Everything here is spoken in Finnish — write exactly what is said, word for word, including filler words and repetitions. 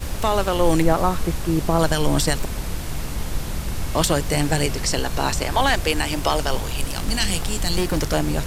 palveluun ja Lahti-ski-palveluun sieltä osoitteen välityksellä pääsee molempiin näihin palveluihin. Ja minä hei kiitän liikuntatoimijohtajaa